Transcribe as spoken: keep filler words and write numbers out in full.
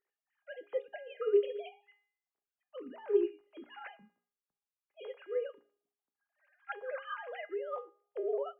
But it's just for you, isn't it? Oh, value and time. It's real. Under a highlight reel. Oh.